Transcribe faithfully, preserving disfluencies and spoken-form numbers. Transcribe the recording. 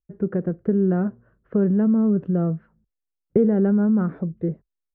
وكتبت لها for لما with love، إلى لما مع حبي.